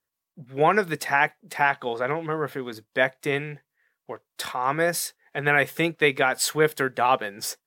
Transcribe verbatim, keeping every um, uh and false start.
one of the tack- tackles, I don't remember if it was Becton or Thomas, and then I think they got Swift or Dobbins.